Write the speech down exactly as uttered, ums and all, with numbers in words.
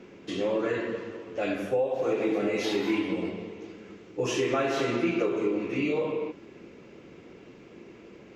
Signore, dal fuoco e rimanesse vivo. O si è mai sentito che un Dio